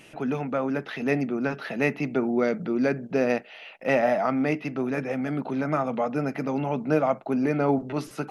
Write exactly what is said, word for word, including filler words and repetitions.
كلهم بقى ولاد خلاني بولاد خالاتي بو- بولاد آه، آه، عماتي بولاد عمامي، كلنا على بعضنا كده ونقعد نلعب كلنا. وبص